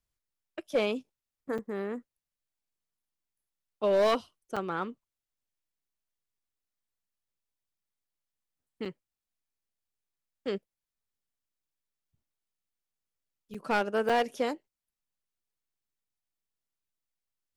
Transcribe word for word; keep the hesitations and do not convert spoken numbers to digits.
Okey. Hı hı. Oh, tamam. Hı, hı. Yukarıda derken.